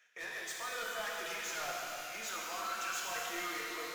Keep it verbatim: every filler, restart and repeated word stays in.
In spite of the fact that he's a, he's a runner just like you,